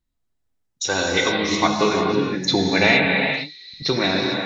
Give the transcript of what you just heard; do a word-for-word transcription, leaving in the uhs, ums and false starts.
Giờ thì ông hỏi tôi chùm rồi đấy. Nói chung là